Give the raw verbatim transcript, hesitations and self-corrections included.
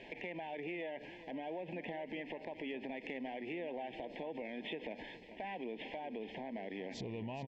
I came out here, I mean, I was in the Caribbean for a couple of years, and I came out here last October, and it's just a fabulous, fabulous time out here. So the mom